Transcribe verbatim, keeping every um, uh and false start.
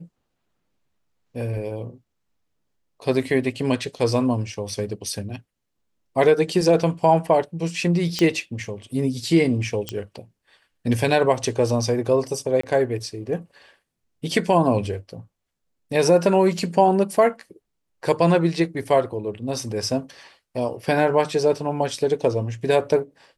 Ee, Kadıköy'deki maçı kazanmamış olsaydı bu sene. Aradaki zaten puan farkı bu şimdi ikiye çıkmış oldu. Yine ikiye inmiş olacaktı. Yani Fenerbahçe kazansaydı, Galatasaray kaybetseydi iki puan olacaktı. Ya zaten o iki puanlık fark kapanabilecek bir fark olurdu. Nasıl desem? Ya Fenerbahçe zaten o maçları kazanmış. Bir de hatta